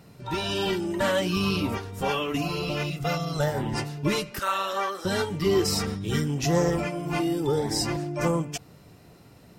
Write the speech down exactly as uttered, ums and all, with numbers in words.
Being naive for evil ends, we call them disingenuous. Don't